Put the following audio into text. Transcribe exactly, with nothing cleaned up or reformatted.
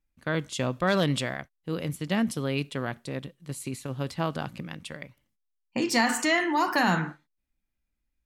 Joe Berlinger, who incidentally directed the Cecil Hotel documentary. Hey, Justin, welcome.